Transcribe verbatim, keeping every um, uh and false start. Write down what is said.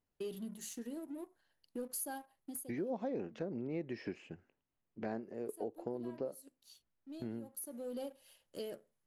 Değerini düşürüyor mu? Yoksa mesela Yo, hayır canım, niye düşürsün? Ben e, mesela o popüler konuda müzik mi hı, yoksa böyle e,